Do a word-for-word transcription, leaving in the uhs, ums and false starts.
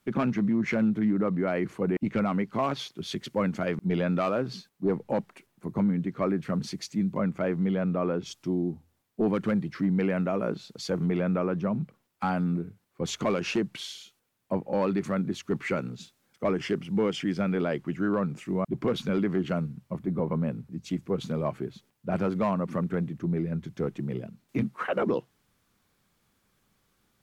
the contribution to U W I for the economic cost to six point five million dollars. We have upped for community college from sixteen point five million dollars to over twenty-three million dollars, a seven million dollars jump. And for scholarships of all different descriptions, scholarships, bursaries, and the like, which we run through the personnel division of the government, the chief personnel office, that has gone up from twenty-two million dollars to thirty million dollars. Incredible.